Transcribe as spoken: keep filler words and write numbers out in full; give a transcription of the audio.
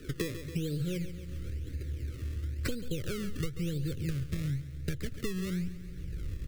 tuệ nhiều hơn. Con của ông được nhiều ruộng đồng tài và các tư nhân.